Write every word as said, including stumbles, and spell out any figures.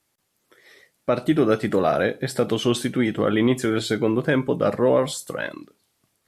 Partito da titolare, è stato sostituito all'inizio del secondo tempo da Roar Strand.